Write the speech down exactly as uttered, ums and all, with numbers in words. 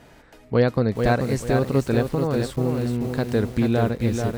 Voy a conectar, Voy a conectar este otro este teléfono, otro teléfono, es un, es un Caterpillar S